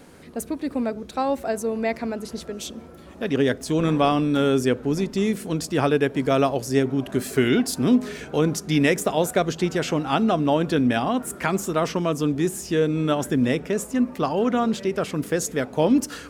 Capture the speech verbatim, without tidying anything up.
Das Publikum war gut drauf, also mehr kann man sich nicht wünschen. Ja, die Reaktionen waren äh, sehr positiv und die Halle der Pigalle auch sehr gut gefüllt. Ne? Und die nächste Ausgabe steht ja schon an, am neunten März. Kannst du da schon mal so ein bisschen aus dem Nähkästchen plaudern? Steht da schon fest, wer kommt?